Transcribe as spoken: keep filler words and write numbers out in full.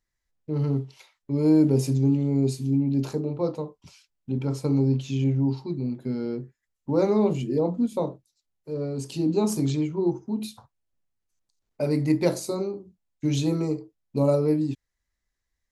Mhm. Oui, bah c'est devenu, c'est devenu des très bons potes, hein, les personnes avec qui j'ai joué au foot. Donc, euh, ouais, non, j- et en plus, hein, euh, ce qui est bien, c'est que j'ai joué au foot avec des personnes que j'aimais dans la vraie vie.